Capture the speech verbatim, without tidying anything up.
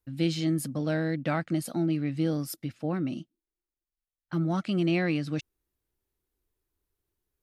Visions blurred, darkness only reveals before me. I'm walking in areas where